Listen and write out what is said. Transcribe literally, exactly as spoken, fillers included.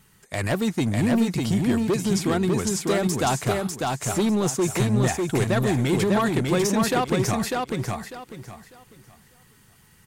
And everything and you everything need to keep your business keep running with Stamps dot com. Seamlessly connect with every major marketplace and shopping cart.